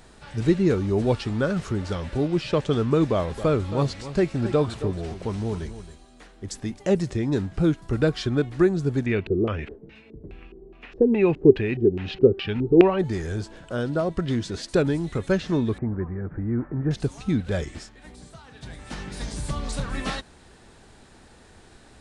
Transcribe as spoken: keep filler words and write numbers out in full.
The video you're watching now, for example, was shot on a mobile phone whilst taking the dogs for a walk one morning. It's the editing and post-production that brings the video to life. Send me your footage and instructions or ideas and I'll produce a stunning, professional-looking video for you in just a few days.